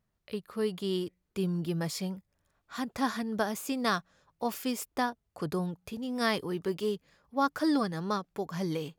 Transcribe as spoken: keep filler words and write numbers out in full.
ꯑꯩꯈꯣꯏꯒꯤ ꯇꯤꯝꯒꯤ ꯃꯁꯤꯡ ꯍꯟꯊꯍꯟꯕ ꯑꯁꯤꯅ ꯑꯣꯐꯤꯁꯇ ꯈꯨꯗꯣꯡꯊꯤꯅꯤꯡꯉꯥꯏ ꯑꯣꯏꯕꯒꯤ ꯋꯥꯈꯜꯂꯣꯟ ꯑꯃ ꯄꯣꯛꯍꯜꯂꯦ꯫